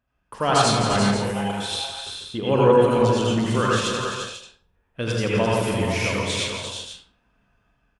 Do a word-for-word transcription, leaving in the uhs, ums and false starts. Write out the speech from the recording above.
Crossing time, the order of events is reversed, as the above figure shows.